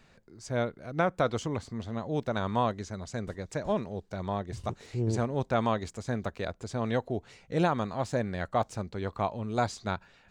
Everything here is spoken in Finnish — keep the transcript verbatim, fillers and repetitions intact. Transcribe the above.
se näyttäytyy sulle semmoisena uutena ja maagisena sen takia, että se on uutta ja maagista. Mm. Ja se on uutta ja maagista sen takia, että se on joku elämän asenne ja katsanto, joka on läsnä